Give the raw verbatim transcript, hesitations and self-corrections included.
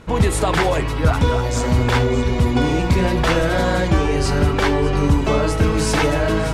будет с тобой. Забуду, никогда не забуду вас, друзья.